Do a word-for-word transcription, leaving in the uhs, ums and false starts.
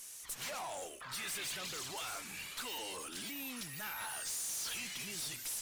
Yo, this is number one, Colinas Hit Music